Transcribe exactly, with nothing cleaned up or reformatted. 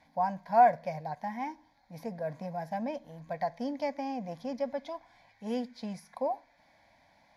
One third कहलाता है, जिसे गणितीय भाषा में एक बटा तीन कहते हैं। देखिए जब बच्चों एक चीज़ को